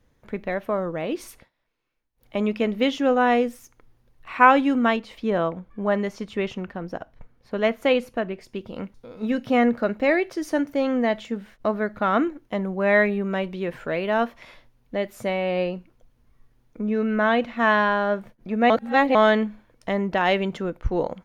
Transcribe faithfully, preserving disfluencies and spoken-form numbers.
prepare for a race, and you can visualize how you might feel when the situation comes up. So let's say it's public speaking. You can compare it to something that you've overcome and where you might be afraid of. Let's say you might have, you might have on and dive into a pool.